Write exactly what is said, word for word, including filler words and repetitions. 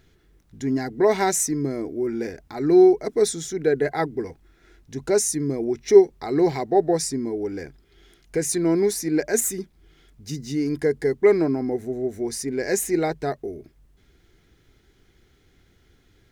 Dunyagblɔha si me wòle alo eƒe susuɖeɖe agblɔ, dukɔ si me wòtso alo habɔbɔ si me wòle, kesinɔnu si le esi, dzidzi, ŋkeke kple nɔnɔme vovovo si le esi la ta o.